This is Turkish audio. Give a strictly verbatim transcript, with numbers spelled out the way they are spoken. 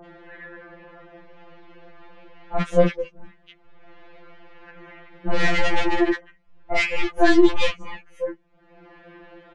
Sen